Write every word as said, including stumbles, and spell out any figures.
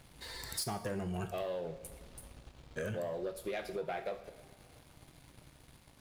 It's not there no more. Oh. Yeah. Well, let's. We have to go back up.